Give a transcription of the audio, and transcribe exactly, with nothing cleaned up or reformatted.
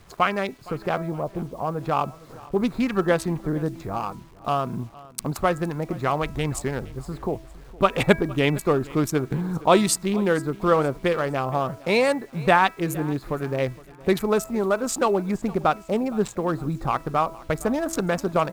It's finite, so scavenging weapons on the job will be key to progressing through the job. Um, I'm surprised they didn't make a John Wick game sooner. This is cool. But Epic Game Store exclusive. All you Steam nerds are throwing a fit right now, huh? And that is the news for today. Thanks for listening, and let us know what you think about any of the stories we talked about by sending us a message on